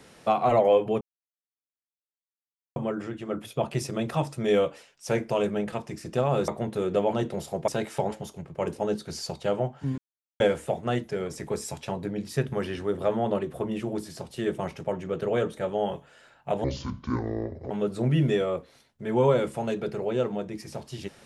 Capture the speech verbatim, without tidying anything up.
Bah, alors, euh, bon, moi, le jeu qui m'a le plus marqué, c'est Minecraft, mais euh, c'est vrai que t'enlèves Minecraft, et cetera. euh, Par contre, euh, d'Avant Night, on se rend pas. C'est vrai que Fortnite, je pense qu'on peut parler de Fortnite parce que c'est sorti avant. Mm. Euh, Fortnite, euh, c'est quoi? C'est sorti en deux mille dix-sept. Moi, j'ai joué vraiment dans les premiers jours où c'est sorti. Enfin, je te parle du Battle Royale parce qu'avant, euh, avant, c'était en en mode zombie, mais, euh, mais ouais, ouais, Fortnite Battle Royale, moi, dès que c'est sorti, j'ai